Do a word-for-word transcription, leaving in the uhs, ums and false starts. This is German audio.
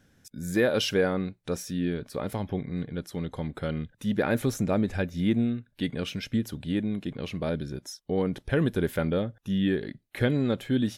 sehr erschweren, dass sie zu einfachen Punkten in der Zone kommen können. Die beeinflussen damit halt jeden gegnerischen Spielzug, jeden gegnerischen Ballbesitz. Und Perimeter Defender, die können natürlich